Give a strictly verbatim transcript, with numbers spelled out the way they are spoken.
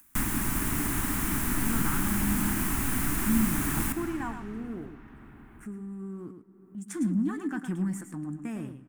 음, 어콜이라고 그 이천육 년인가 개봉했었던 건데